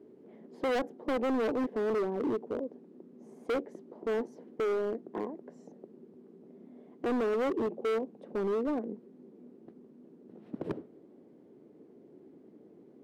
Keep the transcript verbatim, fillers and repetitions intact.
So let's plug in what we found y equaled. six plus four x. And now we'll equal twenty-one.